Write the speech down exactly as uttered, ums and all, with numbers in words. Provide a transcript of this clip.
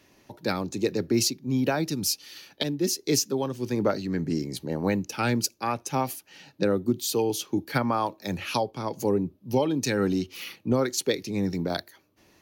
down to get their basic need items. And this is the wonderful thing about human beings, man. When times are tough, there are good souls who come out and help out voluntarily, not expecting anything back.